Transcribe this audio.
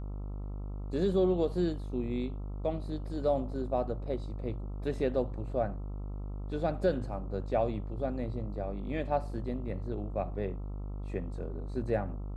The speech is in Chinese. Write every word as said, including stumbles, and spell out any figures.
只是说如果是属于公司自动自发的配息配股，这些都不算，就算正常的交易，不算内线交易，因为它时间点是无法被选择的，是这样。